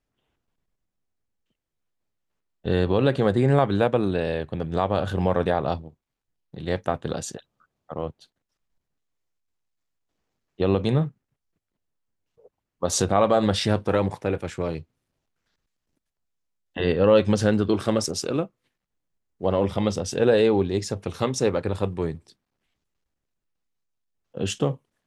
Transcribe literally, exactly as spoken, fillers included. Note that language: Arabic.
أه بقول لك لما تيجي نلعب اللعبة اللي كنا بنلعبها آخر مرة دي على القهوة، اللي هي بتاعة الأسئلة والقرارات. يلا بينا. بس تعالى بقى نمشيها بطريقة مختلفة شوية. أه، ايه رأيك مثلا انت تقول خمس أسئلة وانا اقول خمس أسئلة، ايه واللي يكسب في الخمسة يبقى كده خد بوينت. قشطة.